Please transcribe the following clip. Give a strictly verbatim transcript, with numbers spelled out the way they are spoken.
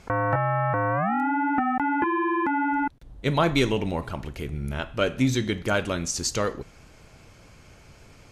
It might be a little more complicated than that, but these are good guidelines to start with.